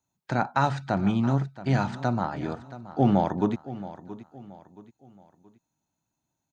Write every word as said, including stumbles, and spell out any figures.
tra afta minor e afta major, o morbidi.